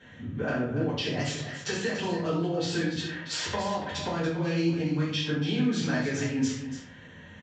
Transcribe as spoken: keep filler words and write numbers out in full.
uh, watch it, to settle a lawsuit sparked by the way in which the news magazines